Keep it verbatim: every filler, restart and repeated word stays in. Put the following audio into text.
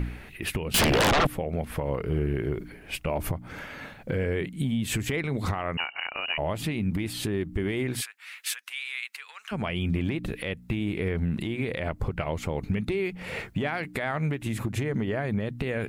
stort set alle former for øh, stoffer. Øh, I Socialdemokraterne er også en vis øh, bevægelse, så det, det undrer mig egentlig lidt, at det øh, ikke er på dagsordenen. Men det, jeg gerne vil diskutere med jer i nat, det er,